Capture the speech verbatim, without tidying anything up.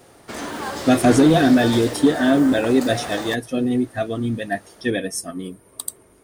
و فضای عملیاتی امن برای بشریت را نمی‌توانیم به نتیجه برسانیم.